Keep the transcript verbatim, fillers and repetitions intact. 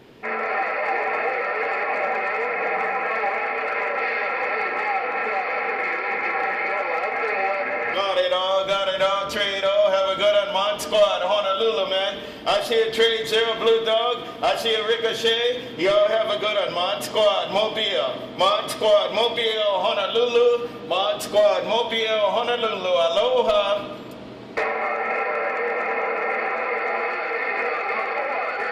Got it all, got it all, trade all, have a good one, Mod Squad, Honolulu, man. I see a trade zero, Blue Dog. I see a Ricochet. Y'all have a good one, Mod Squad, Mobile. Mod Squad, Mobile, Honolulu. Mod Squad, Mobile, Honolulu. Aloha.